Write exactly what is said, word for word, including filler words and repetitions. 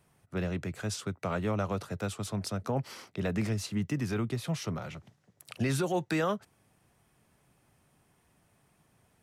Valérie Pécresse souhaite par ailleurs la retraite à soixante-cinq ans et la dégressivité des allocations chômage. Les Européens